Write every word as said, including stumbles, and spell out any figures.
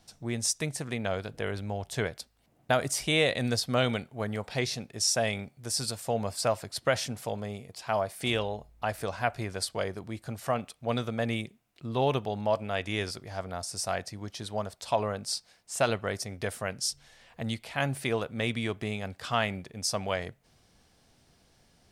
we instinctively know that there is more to it. Now, it's here in this moment when your patient is saying, this is a form of self-expression for me, it's how I feel, I feel happy this way, that we confront one of the many laudable modern ideas that we have in our society, which is one of tolerance, celebrating difference. And you can feel that maybe you're being unkind in some way.